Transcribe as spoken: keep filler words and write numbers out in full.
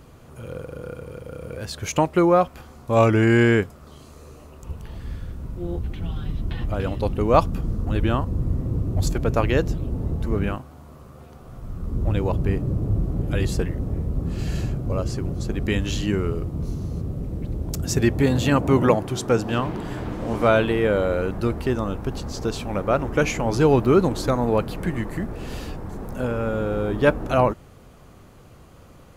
Euh, Est-ce que je tente le warp? Allez. Allez, on tente le warp. On est bien. On se fait pas target. Tout va bien. On est warpé. Allez, salut. Voilà, c'est bon. C'est des P N J... Euh... C'est des P N J un peu glands. Tout se passe bien. On va aller euh, docker dans notre petite station là-bas. Donc là, je suis en zéro deux. Donc c'est un endroit qui pue du cul. Euh, y a... Alors...